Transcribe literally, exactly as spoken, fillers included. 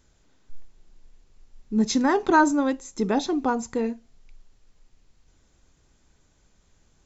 начинаем праздновать с тебя шампанское